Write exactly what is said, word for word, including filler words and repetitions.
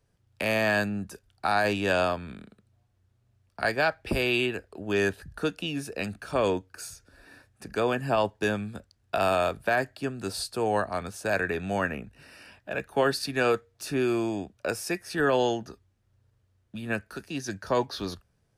and I um I got paid with cookies and Cokes to go and help him uh, vacuum the store on a Saturday morning. And of course, you know, to a six-year-old, you know, cookies and Cokes was